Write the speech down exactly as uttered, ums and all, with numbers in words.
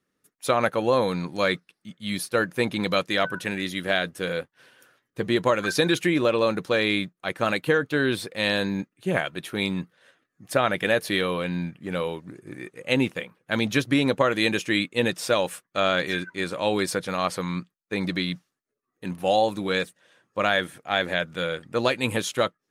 Sonic alone, like you start thinking about the opportunities you've had to to be a part of this industry, let alone to play iconic characters. And yeah, between Sonic and Ezio and, you know, anything. I mean, just being a part of the industry in itself uh, is is always such an awesome thing to be involved with. But I've I've had the the lightning has struck